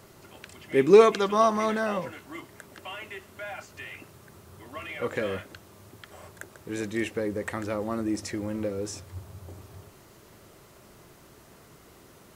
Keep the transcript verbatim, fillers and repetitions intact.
They blew up the bomb, oh no! Okay. There's a douchebag that comes out one of these two windows.